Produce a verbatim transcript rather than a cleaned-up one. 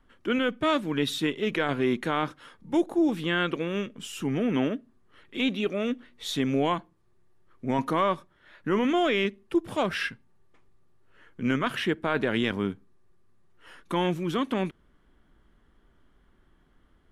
de ne pas vous laisser égarer, car beaucoup viendront sous mon nom et diront « c'est moi », ou encore « le moment est tout proche ». Ne marchez pas derrière eux. Quand vous entendrez